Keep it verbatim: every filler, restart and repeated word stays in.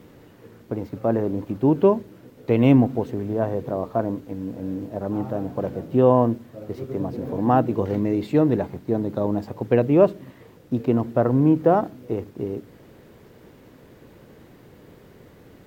principales del instituto. Tenemos posibilidades de trabajar en, en, en herramientas de mejora de gestión, de sistemas informáticos, de medición de la gestión de cada una de esas cooperativas y que nos permita este,